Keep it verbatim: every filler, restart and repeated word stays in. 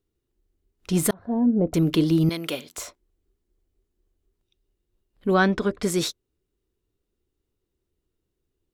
Die Sache mit dem geliehenen Geld. Luan drückte sich